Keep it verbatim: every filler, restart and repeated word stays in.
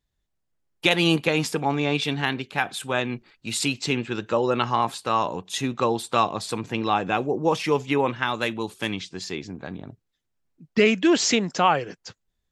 getting against them on the Asian handicaps when you see teams with a goal and a half start or two goal start or something like that? What, what's your view on how they will finish the season, Daniele? They do seem tired.